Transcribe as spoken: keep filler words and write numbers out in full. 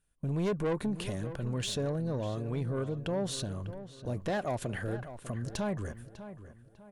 When we had broken camp and were sailing along, we heard a dull sound, like that often heard from the tide rip.